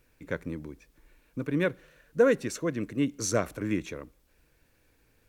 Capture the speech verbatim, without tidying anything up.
как-нибудь. Например, давайте сходим к ней завтра вечером.